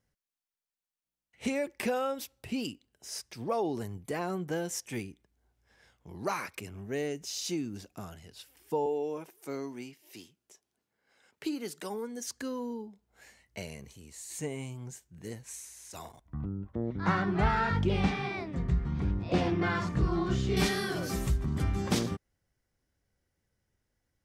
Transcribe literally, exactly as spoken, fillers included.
Here comes Pete, strolling down the street, rocking red shoes on his four furry feet. Pete is going to school, and he sings this song. I'm rocking in my school shoes.